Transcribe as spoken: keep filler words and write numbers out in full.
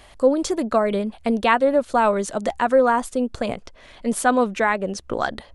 Go into the garden and gather the flowers of the everlasting plant and some of dragon's blood.